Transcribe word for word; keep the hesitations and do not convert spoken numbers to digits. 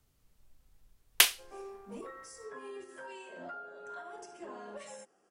Makes me feel I'd come.